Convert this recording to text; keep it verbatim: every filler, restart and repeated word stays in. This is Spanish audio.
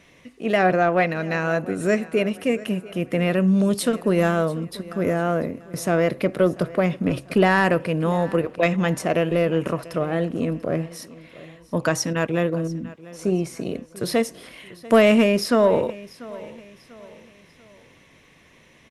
Y la verdad, bueno, nada, entonces tienes que, que- que tener mucho cuidado, mucho cuidado de, de saber qué productos puedes mezclar o qué no, porque puedes mancharle el rostro a alguien, puedes ocasionarle algún... Sí, sí, entonces, pues eso